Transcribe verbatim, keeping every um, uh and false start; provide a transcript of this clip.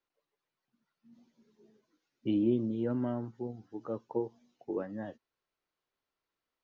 iyi ni yo mpamvu mvuga ko ku banyarwanda